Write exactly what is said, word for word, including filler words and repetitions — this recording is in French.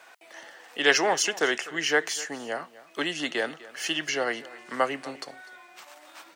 Il a joué ensuite avec Louis-Jacques Suignard, Olivier Gann, Philippe Jarry, Marie Bontemps.